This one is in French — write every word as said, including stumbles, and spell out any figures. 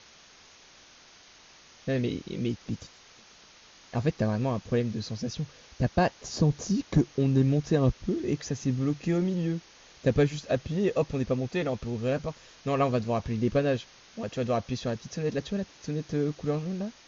Ouais, mais, mais, mais en fait, t'as vraiment un problème de sensation. T'as pas senti qu'on est monté un peu et que ça s'est bloqué au milieu. T'as pas juste appuyé, hop, on n'est pas monté, là on peut ouvrir la porte. Non, là on va devoir appeler le dépannage. Ouais, tu vas devoir appuyer sur la petite sonnette. Là, tu vois la petite sonnette euh, couleur jaune là?